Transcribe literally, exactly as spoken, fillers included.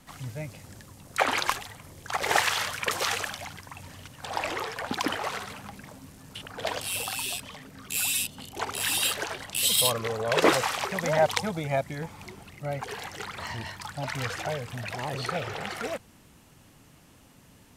What do you think? Caught him a little low, but he'll be happy. He'll be happier, right? He won't be as tired. Nice. That's good.